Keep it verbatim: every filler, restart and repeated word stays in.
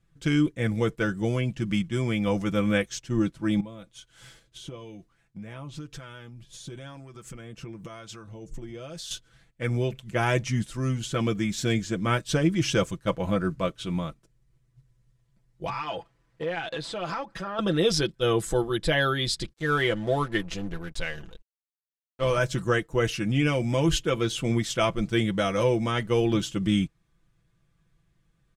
to and what they're going to be doing over the next two or three months. So now's the time. Sit down with a financial advisor, hopefully us, and we'll guide you through some of these things that might save yourself a couple hundred bucks a month. Wow. Yeah. So how common is it, though, for retirees to carry a mortgage into retirement? Oh, that's a great question. You know, most of us, when we stop and think about, oh, my goal is to be